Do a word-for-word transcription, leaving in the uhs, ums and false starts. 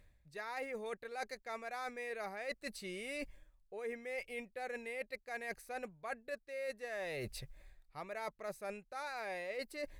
जाहि होटलक कमरामे रहैत छी ओहिमे इंटरनेट कनेक्शन बड्ड तेज अछि। हमरा प्रसन्नता अछि